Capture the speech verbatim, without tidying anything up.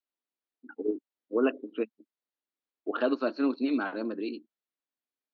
باقول لك وخدوا في ألفين واتنين مع ريال مدريد.